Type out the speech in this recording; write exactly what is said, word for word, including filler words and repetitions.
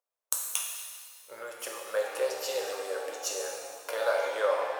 Nucu med ki acel i wi abicel kelo aryo.